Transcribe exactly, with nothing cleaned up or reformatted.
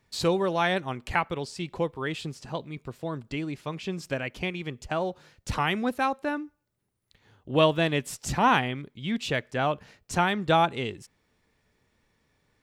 so reliant on capital C corporations to help me perform daily functions that I can't even tell time without them? Well, then it's time you checked out time dot is.